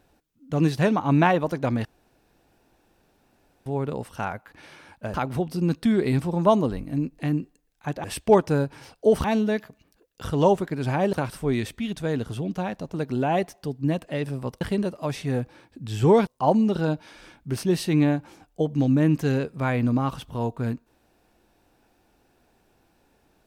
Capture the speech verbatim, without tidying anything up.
dan is het helemaal aan mij wat ik daarmee worden. Of ga ik, uh, ga ik bijvoorbeeld de natuur in voor een wandeling. En, en uiteindelijk sporten. Of eindelijk geloof ik er dus heilig graag voor je spirituele gezondheid. Dat het leidt tot net even wat begint het als je zorgt andere beslissingen op momenten waar je normaal gesproken